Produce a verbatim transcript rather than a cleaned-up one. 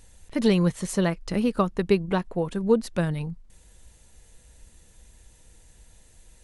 Fiddling with the selector, he got the big Blackwater woods burning.